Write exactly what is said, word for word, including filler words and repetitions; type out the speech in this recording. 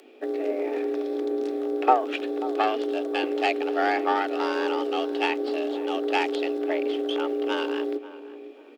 Post. Post has been taking a very hard line on no taxes, no tax increase for some time.